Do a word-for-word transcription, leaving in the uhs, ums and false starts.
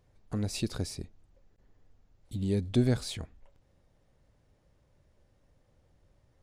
en acier tressé. Il y a deux versions.